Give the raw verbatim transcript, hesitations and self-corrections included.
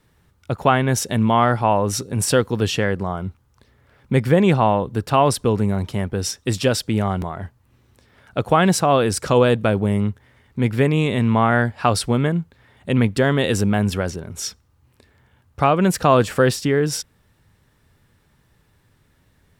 Aquinas and Marr Halls encircle the shared lawn. McVinney Hall, the tallest building on campus, is just beyond Marr. Aquinas Hall is co-ed by wing, McVinney and Marr house women, and McDermott is a men's residence. Providence College first years